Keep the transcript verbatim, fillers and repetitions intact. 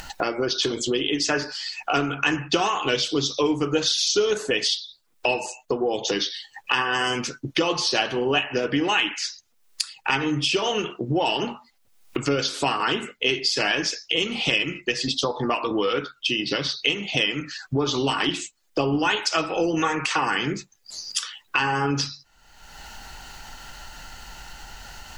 uh, verse two and three, it says, um, and darkness was over the surface of the waters. And God said, let there be light. And in John one, verse five, it says, in him, this is talking about the word, Jesus, in him was life, the light of all mankind, and